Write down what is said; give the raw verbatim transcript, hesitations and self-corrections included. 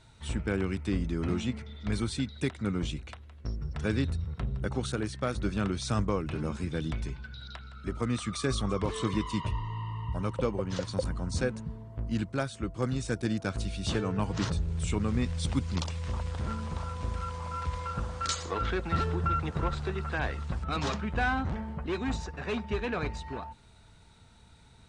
Supériorité idéologique, mais aussi technologique. Très vite, la course à l'espace devient le symbole de leur rivalité. Les premiers succès sont d'abord soviétiques. En octobre mille neuf cent cinquante-sept, ils placent le premier satellite artificiel en orbite, surnommé Sputnik. Волшебный спутник не просто летает. Un mois plus tard, les Russes réitéraient leur exploit.